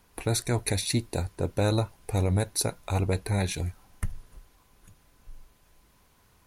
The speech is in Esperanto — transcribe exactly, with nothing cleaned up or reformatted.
Preskaŭ kaŝita de bela, palermeca arbetaĵoj.